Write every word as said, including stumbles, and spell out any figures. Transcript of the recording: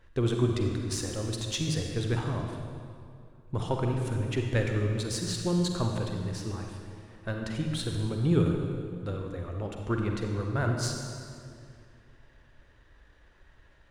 There was a good deal to be said on Mister Cheesacre's behalf. Mahogany-furnitured bedrooms assist one's comfort in this life, and heaps of manure, though they are not brilliant in romance,